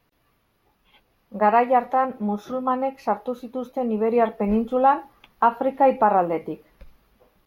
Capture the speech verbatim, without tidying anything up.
Garai hartan musulmanek sartu zituzten Iberiar penintsulan Afrika iparraldetik.